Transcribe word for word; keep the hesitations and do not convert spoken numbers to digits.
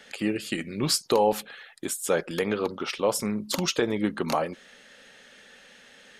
Kirche in Nußdorf ist seit längerem geschlossen, zuständige Gemeinde